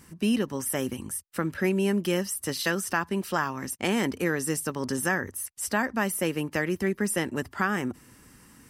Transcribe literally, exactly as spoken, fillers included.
beatable savings. From premium gifts to show-stopping flowers and irresistible desserts. Start by saving thirty-three percent with Prime